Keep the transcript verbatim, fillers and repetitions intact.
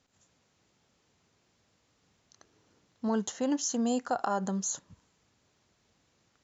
мультфильм семейка адамс